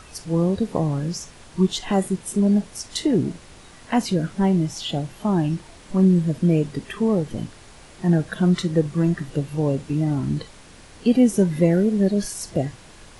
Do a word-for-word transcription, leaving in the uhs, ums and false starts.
this world of ours, which has its limits too, as your highness shall find when you have made the tour of it, and are come to the brink of the void beyond. It is a very little speck